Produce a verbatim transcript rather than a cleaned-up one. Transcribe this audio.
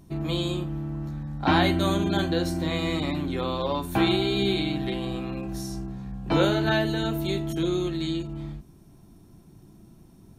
Me, I don't understand your feelings. Girl, I love you truly.